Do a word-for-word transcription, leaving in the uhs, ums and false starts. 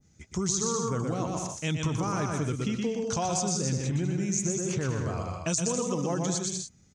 preserve their wealth, and provide for the people, causes, and communities they care about. As one of the largest